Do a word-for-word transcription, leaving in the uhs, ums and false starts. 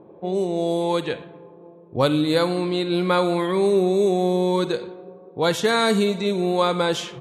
واليوم الموعود وشاهد ومشهود